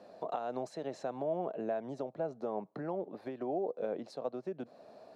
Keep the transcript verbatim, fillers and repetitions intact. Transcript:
a annoncé récemment la mise en place d'un plan vélo. Euh, il sera doté de